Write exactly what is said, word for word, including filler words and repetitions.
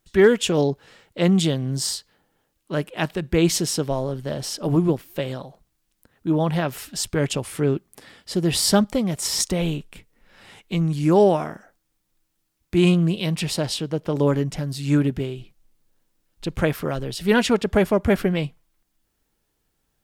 spiritual engines like at the basis of all of this, oh, we will fail. We won't have spiritual fruit. So there's something at stake in your being the intercessor that the Lord intends you to be, to pray for others. If you're not sure what to pray for, pray for me.